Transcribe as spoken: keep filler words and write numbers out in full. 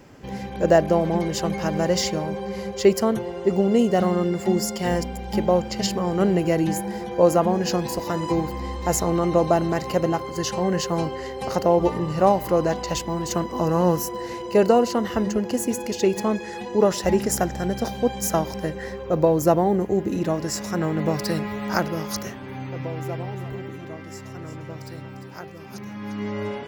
و در دامانشان پرورش یافت. شیطان به گونه‌ای در آنان نفوذ کرد که با چشم آنان نگریست، با زبانشان سخن گفت، پس آنان را بر مرکب لغزشانشان و خطاب و انحراف را در چشمانشان آراست. کردارشان همچون کسی است که شیطان او را شریک سلطنت خود ساخته و با زبان او به ایراد سخنان باطل پرداخته و با زبان او به ایراد سخنان باطل پرداخته.